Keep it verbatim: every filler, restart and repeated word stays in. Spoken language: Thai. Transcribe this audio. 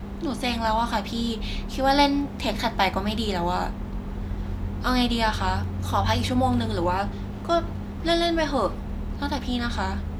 หนูเซ็งแล้วอะค่ะพี่คิดว่าเล่นเทคถัดไปก็ไม่ดีแล้วอะเอาไงดีอะคะขอพักอีกชั่วโมงนึงหรือว่าก็เล่นเล่นไปเถอะแล้วแต่พี่นะคะ